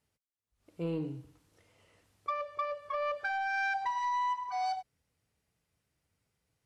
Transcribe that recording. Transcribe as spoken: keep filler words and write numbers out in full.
één.